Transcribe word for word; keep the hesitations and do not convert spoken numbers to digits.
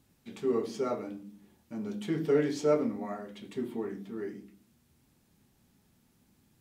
to two oh seven and the two thirty-seven wire to two forty-three.